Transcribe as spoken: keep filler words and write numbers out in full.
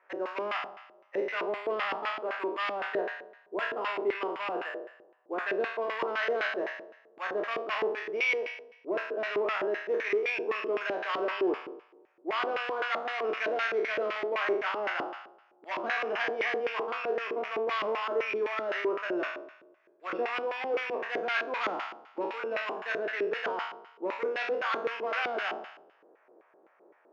اتقوا الله حق تقاته واسعوا في مرضاته وتدبروا آياته وتفقهوا في الدين واسألوا أهل الذكر إن كنتم لا تعلمون. واعلموا أن خير الكلام كلام الله تعالى وخير الهدي هدي محمد صلى الله عليه وآله وسلم وشر الأمور محدثاتها وكل محدثة بدعة وكل بدعة ضلالة